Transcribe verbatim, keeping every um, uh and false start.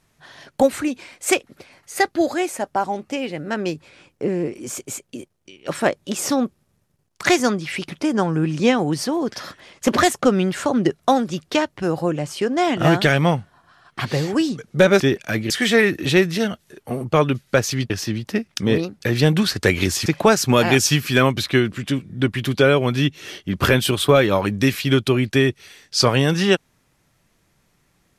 conflit. C'est, ça pourrait s'apparenter, j'aime pas, mais euh, c'est, c'est, enfin, ils sont très en difficulté dans le lien aux autres. C'est presque comme une forme de handicap relationnel. Ah, hein. Carrément. Ah ben oui. Ben, ben, c'est agressif. Ce que j'allais, j'allais dire, on parle de passivité, agressivité, mais oui. Elle vient d'où cette agressivité ? C'est quoi ce mot ah. agressif finalement ? Puisque plutôt, depuis tout à l'heure, on dit ils prennent sur soi, et alors ils défient l'autorité sans rien dire.